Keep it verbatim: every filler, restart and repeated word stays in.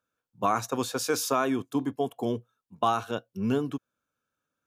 Basta você acessar youtube ponto com barra Nando.